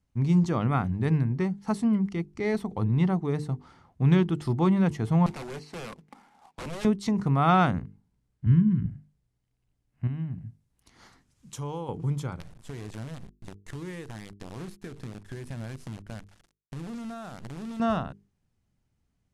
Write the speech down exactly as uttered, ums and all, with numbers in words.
옮긴 지 얼마 안 됐는데 사수님께 계속 언니라고 해서 오늘도 두 번이나 죄송하다고 했어요. 언니 호칭 그만. 음, 음. 저 뭔지 알아요. 저 예전에 이제 교회 다닐 때 어렸을 때부터 교회 생활했으니까 누구 누나, 누구 누나